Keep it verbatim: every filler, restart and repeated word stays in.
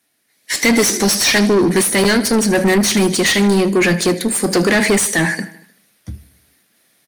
Wtedy spostrzegł wystającą z wewnętrznej kieszeni jego żakietu fotografię Stachy.